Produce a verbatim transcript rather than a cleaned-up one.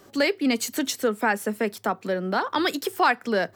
atlayıp yine çıtır çıtır felsefe kitaplarında ama iki farklı